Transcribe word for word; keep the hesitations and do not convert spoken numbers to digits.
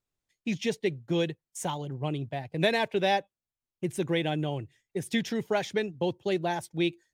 He's just a good, solid running back. And then after that, it's the great unknown. It's two true freshmen, both played last week.